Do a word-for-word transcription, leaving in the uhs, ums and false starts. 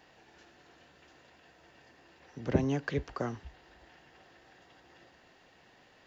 броня крепка